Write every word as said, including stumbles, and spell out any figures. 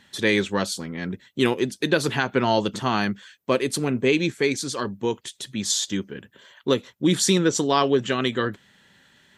today's wrestling. And, you know, it, it doesn't happen all the time, but it's when baby faces are booked to be stupid. Like, we've seen this a lot with Johnny Gargano.